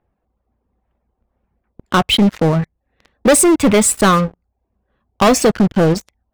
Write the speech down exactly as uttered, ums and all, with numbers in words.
Option four. Listen to this song, also composed